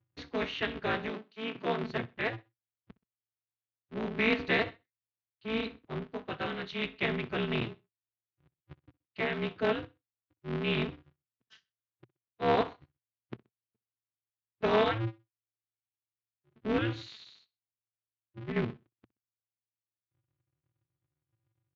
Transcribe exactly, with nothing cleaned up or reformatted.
इस क्वेश्चन का जो की कॉन्सेप्ट है वो बेस्ड है कि हमको पता होना चाहिए chemical name chemical name of टर्नबुल्स blue.